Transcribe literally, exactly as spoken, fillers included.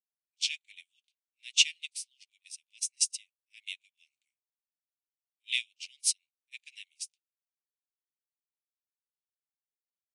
Джек Голливуд, начальник службы безопасности Омега-банка. Лео Джонсон, экономист.